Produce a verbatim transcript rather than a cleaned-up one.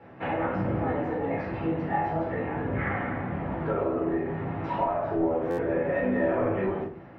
And our plan has been executed to that, so I was pretty happy with that. Got a little bit hot towards the end there when you